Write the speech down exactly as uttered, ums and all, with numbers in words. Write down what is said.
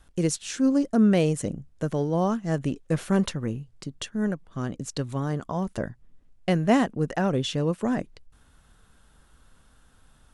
It is truly amazing that the law had the effrontery to turn upon its divine author, and that without a show of right.